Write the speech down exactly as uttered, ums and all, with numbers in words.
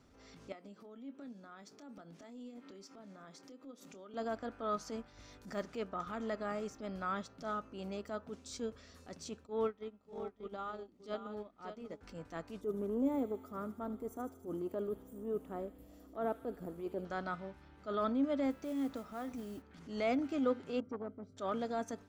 यानी होली पर नाश्ता बनता ही है, तो इस बार नाश्ते को स्टॉल लगाकर परोसे, घर के बाहर लगाए। इसमें नाश्ता, पीने का कुछ अच्छी कोल्ड ड्रिंक हो, गुलाल जल हो आदि रखें, ताकि जो मिलने आए वो खान पान के साथ होली का लुत्फ भी उठाए और आपका घर भी गंदा ना हो। कॉलोनी में रहते हैं तो हर लैन के लोग एक जगह पर स्टॉल लगा सकते